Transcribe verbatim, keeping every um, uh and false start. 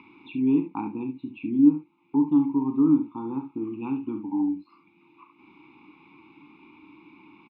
Situé à d'altitude, aucun cours d'eau ne traverse le village de Brans.